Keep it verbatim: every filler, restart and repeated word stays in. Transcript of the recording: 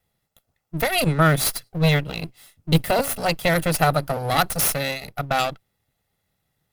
very immersed, weirdly. Because, like, characters have, like, a lot to say about